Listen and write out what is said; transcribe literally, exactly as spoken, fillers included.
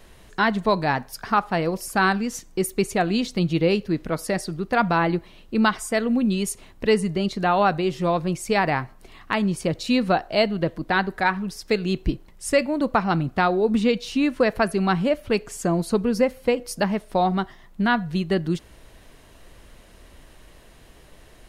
Advogados Rafael Salles, especialista em Direito e Processo do Trabalho, e Marcelo Muniz, presidente da O A B Jovem Ceará. A iniciativa é do deputado Carlos Felipe. Segundo o parlamentar, o objetivo é fazer uma reflexão sobre os efeitos da reforma na vida dos